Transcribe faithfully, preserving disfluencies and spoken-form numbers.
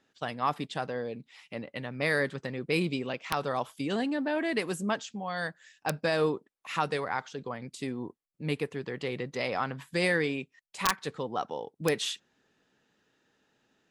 playing off each other and in, in a marriage with a new baby, like how they're all feeling about it. It was much more about how they were actually going to make it through their day to day on a very tactical level, which